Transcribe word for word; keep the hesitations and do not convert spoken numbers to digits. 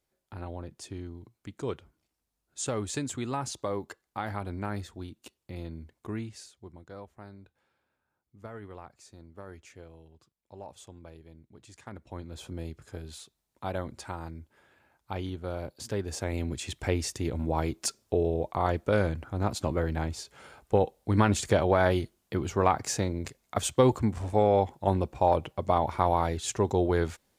and I want it to be good. So since we last spoke, I had a nice week in Greece with my girlfriend. Very relaxing, very chilled, a lot of sunbathing, which is kind of pointless for me because I don't tan. I either stay the same, which is pasty and white, or I burn, and that's not very nice. But we managed to get away. It was relaxing. I've spoken before on the pod about how I struggle with